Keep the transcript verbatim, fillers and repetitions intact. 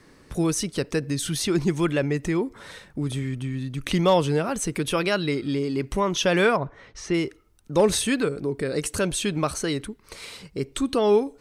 prouve aussi qu'il y a peut-être des soucis au niveau de la météo ou du, du, du climat en général, c'est que tu regardes les, les, les points de chaleur, c'est dans le sud, donc euh, extrême sud, Marseille et tout, et tout en haut,